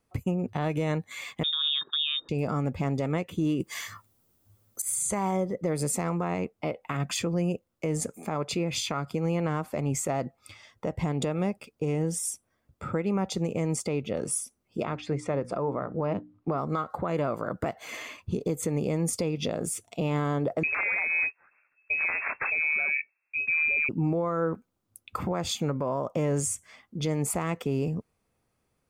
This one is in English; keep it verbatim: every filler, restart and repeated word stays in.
again and on the pandemic. He said, there's a soundbite, it actually is Fauci, shockingly enough, and he said, the pandemic is pretty much in the end stages. He actually said it's over. What? Well, not quite over, but he, it's in the end stages. And more questionable is Jen Psaki,